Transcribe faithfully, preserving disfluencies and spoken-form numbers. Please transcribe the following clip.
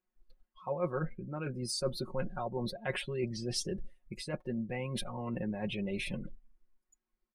However, none of these subsequent albums actually existed, except in Bang's own imagination.